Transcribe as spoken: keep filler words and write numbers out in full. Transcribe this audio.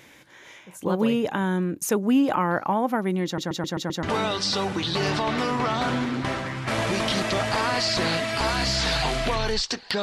It's lovely. We, um, so we are, all of our vineyards are... World, so we live on the run. We keep our eyes set, eyes set on what is to come.